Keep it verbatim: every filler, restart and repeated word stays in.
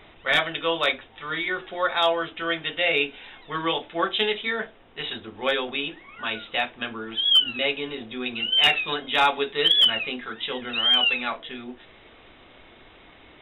we're having to go like three or four hours during the day. We're real fortunate here. This is the Royal We. My staff members, Megan, is doing an excellent job with this, and I think her children are helping out too.